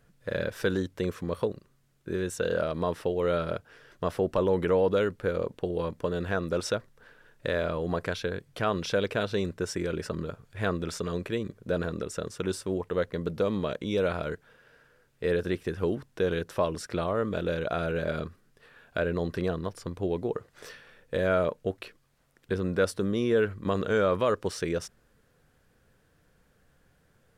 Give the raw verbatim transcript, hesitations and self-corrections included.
eh, för lite information. Det vill säga man får, eh, man får ett par loggrader på, på, på en händelse. Eh, och man kanske, kanske eller kanske inte ser liksom händelserna omkring den händelsen. Så det är svårt att verkligen bedöma, är det här är det ett riktigt hot, är det ett falsklarm eller är det, är det någonting annat som pågår? Eh, och liksom desto mer man övar på att se